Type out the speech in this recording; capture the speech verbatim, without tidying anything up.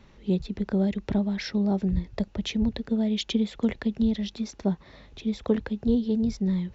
Я тебе говорю про вашу лавне. Так почему ты говоришь, через сколько дней Рождества? Через сколько дней, я не знаю.